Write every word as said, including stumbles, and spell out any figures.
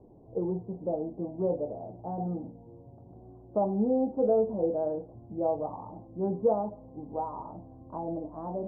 It was just very derivative. And from me to those haters, you're wrong. You're just wrong. I am an avid